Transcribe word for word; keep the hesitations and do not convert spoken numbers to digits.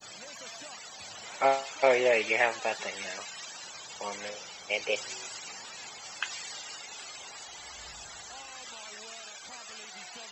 Oh, oh yeah, you have that thing now. One minute.